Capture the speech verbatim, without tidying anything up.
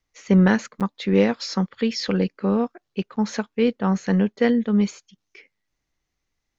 Ces masques mortuaires sont pris sur les corps et conservés dans un autel domestique.